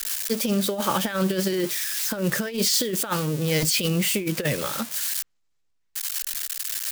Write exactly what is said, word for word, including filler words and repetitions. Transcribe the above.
是听说好像就是很可以释放你的情绪，对吗？